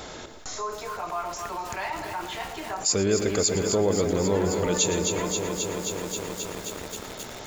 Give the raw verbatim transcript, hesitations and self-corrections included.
Советы косметолога для новых врачей.